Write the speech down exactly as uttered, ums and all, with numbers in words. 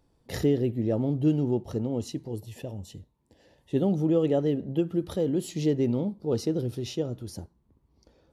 créer régulièrement de nouveaux prénoms aussi pour se différencier. J'ai donc voulu regarder de plus près le sujet des noms pour essayer de réfléchir à tout ça.